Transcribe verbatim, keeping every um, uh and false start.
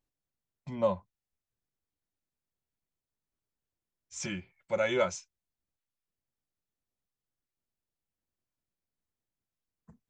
No, sí, por ahí vas.